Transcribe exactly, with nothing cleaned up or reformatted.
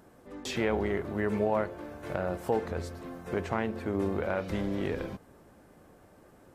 This year we, we're more uh, focused. We're trying to uh, be uh,